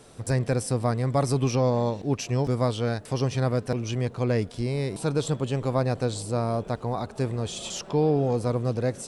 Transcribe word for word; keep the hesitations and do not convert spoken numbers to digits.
zainteresowaniem. Bardzo dużo uczniów bywa, że tworzą się nawet olbrzymie kolejki. Serdeczne podziękowania też za taką aktywność szkół, zarówno dyrekcji,